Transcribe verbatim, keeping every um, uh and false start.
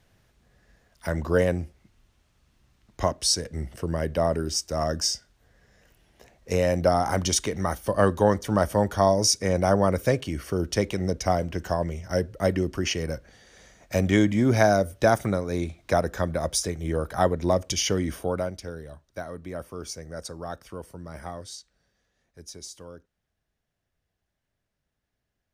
I'm grand pup sitting for my daughter's dogs. And uh, I'm just getting my or going through my phone calls, and I want to thank you for taking the time to call me. I, I do appreciate it. And dude, you have definitely got to come to upstate New York. I would love to show you Fort Ontario. That would be our first thing. That's a rock throw from my house. It's historic.